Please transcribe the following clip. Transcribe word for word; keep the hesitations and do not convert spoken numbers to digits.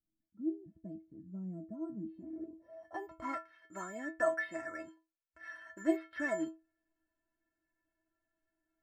green spaces via garden sharing, and pets via dog sharing. This trend